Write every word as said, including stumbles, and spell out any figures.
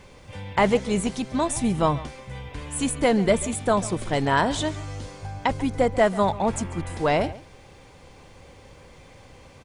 avec les équipements suivants. Système d'assistance au freinage, appuie-tête avant anti-coup de fouet,